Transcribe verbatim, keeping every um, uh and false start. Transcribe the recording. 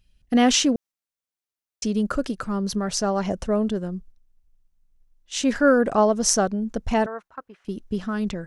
and as she was eating cookie crumbs Marcella had thrown to them, she heard all of a sudden the patter of puppy feet behind her.